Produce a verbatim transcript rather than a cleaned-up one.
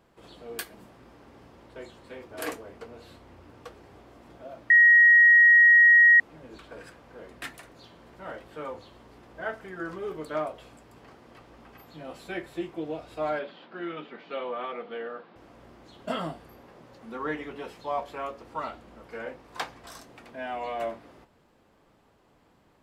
so we can take the tape out away from this. Uh, give me the tape. Great. Alright, so after you remove about you know six equal sized screws or so out of there, the radio just flops out the front. Okay. Now uh,